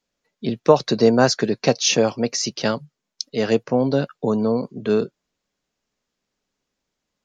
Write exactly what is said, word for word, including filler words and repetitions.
Ils portent des masques de catcheurs mexicains et répondent au nom de '.